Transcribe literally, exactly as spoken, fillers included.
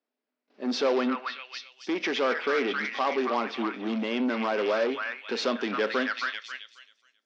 And so when features are created, you probably want to rename them right away to something different.